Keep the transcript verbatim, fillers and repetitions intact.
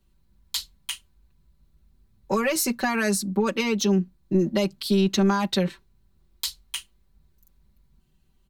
O resi karas boɗejum ɗakki tumatir.